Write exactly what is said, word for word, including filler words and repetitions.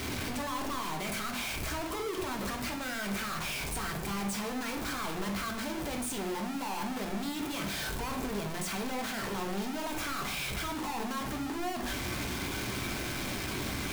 ก็แล้วแต่นะคะเขาก็มีการพัฒนาค่ะจากการใช้ไม้ไผ่มาทำให้เป็นสิ่งแหลมๆเหมือนมีดเนี่ยก็เปลี่ยนมาใช้โลหะเหล่านี้นี่แหละค่ะทำออกมาเป็นรูป